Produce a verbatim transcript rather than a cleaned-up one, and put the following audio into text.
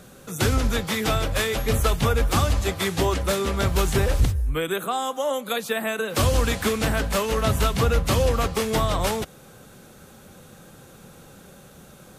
जिंदगी हाँ एक सफर, कांच की बोतल में बसे मेरे ख्वाबों का शहर। थोड़ी कुन है थोड़ा सब्र, थोड़ा धुआं हो